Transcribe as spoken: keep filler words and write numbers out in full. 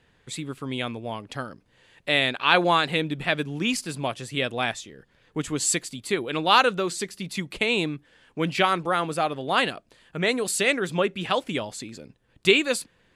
receiver for me on the long term. And I want him to have at least as much as he had last year, which was sixty-two. And a lot of those sixty-two came when John Brown was out of the lineup. Emmanuel Sanders might be healthy all season. Davis